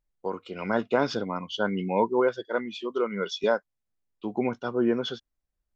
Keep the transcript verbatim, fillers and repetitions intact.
porque no me alcanza, hermano. O sea, ni modo que voy a sacar a mis hijos de la universidad. ¿Tú cómo estás viviendo esa situación?